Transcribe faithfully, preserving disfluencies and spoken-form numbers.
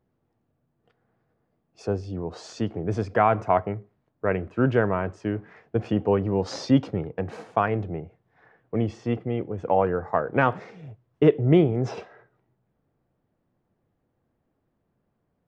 He says, you will seek me. This is God talking, writing through Jeremiah to the people. You will seek me and find me when you seek me with all your heart. Now, it means